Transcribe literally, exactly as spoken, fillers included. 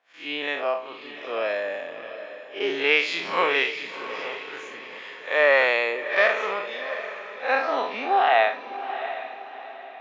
fine dopo tutto è illecito, lecito, sì. Eh, terzo motivo, terzo motivo è